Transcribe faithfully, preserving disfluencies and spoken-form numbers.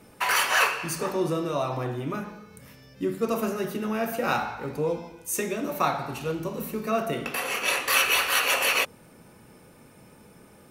Isso que eu estou usando lá é uma lima. E o que eu estou fazendo aqui não é afiar, eu estou cegando a faca, estou tirando todo o fio que ela tem.